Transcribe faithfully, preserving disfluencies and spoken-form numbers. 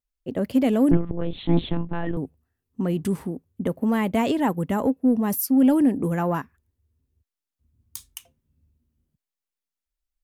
mai ɗauke da launin ruwan shan falo mai duhu da kuma da'ira guda uku masu launin ɗorawa.